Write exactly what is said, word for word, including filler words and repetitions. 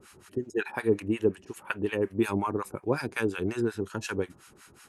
ف تنزل حاجة جديدة بتشوف حد لعب بيها مرّة ف وهكذا، نزلت الخشبة